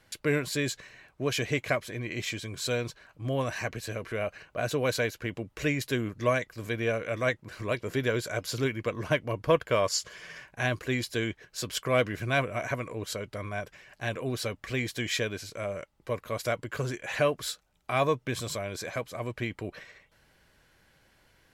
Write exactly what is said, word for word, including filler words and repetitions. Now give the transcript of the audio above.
experiences, what's your hiccups, any issues and concerns. I'm more than happy to help you out. But as always, I say to people, please do like the video, uh, like like the videos, absolutely, but like my podcasts, and please do subscribe if you haven't, haven't also done that, and also please do share this uh, podcast out, because it helps other business owners, it helps other people